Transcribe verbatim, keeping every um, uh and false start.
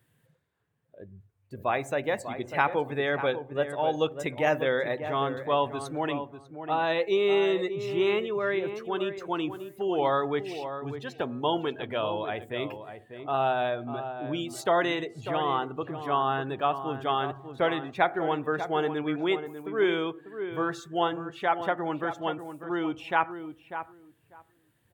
device, I guess. Device, you could tap over there, tap but over let's there, all look let's together all look at John twelve at John this morning. twelve this morning. Uh, in, uh, in January of twenty twenty-four, which was just a moment ago, I think, I think um, um, we started John, the book of John, the Gospel of John, started in chapter one, verse one, and then we went through verse one, chapter one, verse one through chapter